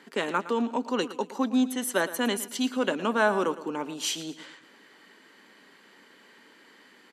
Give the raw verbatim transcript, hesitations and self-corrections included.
Také na tom, o kolik obchodníci své ceny s příchodem nového roku navýší.